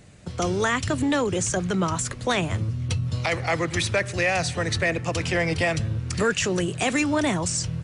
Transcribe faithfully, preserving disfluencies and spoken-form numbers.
The lack of notice of the mosque plan. I, I would respectfully ask for an expanded public hearing again. Virtually everyone else